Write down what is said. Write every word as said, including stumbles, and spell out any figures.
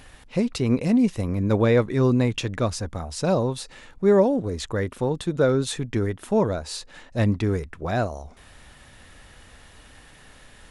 Hating anything in the way of ill-natured gossip ourselves, we are always grateful to those who do it for us, and do it well.